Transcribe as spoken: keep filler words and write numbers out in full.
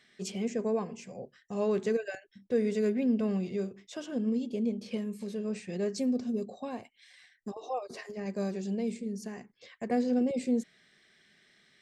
以前学过网球，然后我这个人对于这个运动有稍稍有那么一点点天赋，所以说学的进步特别快。然后后来我参加一个就是内训赛，啊，但是这个内训